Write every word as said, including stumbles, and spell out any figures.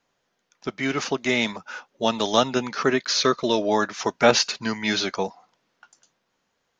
"The Beautiful Game" won the London Critics' Circle Award for Best New Musical.